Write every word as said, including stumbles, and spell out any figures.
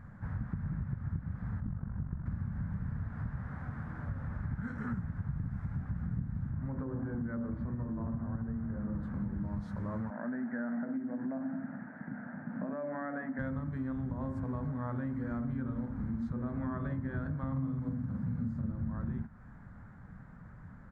متوجه صلى الله عليه يا رسول الله السلام عليك يا حبيب الله السلام عليك يا نبي الله السلام عليك يا أمير المؤمنين السلام عليك يا إمام المتقين السلام عليك